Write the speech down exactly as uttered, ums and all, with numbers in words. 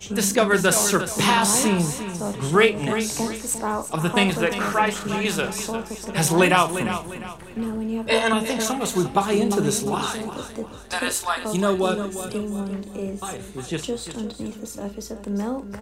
discovered the surpassing greatness of the things that Christ Jesus has laid out for me. And I think some of us, we buy into this lie. That it's like, you know what? Life is just underneath the surface of the milk.